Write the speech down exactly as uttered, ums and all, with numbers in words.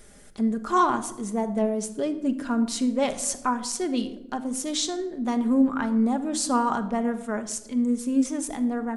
And the cause is that there is lately come to this, our city, a physician than whom I never saw a better versed in diseases and their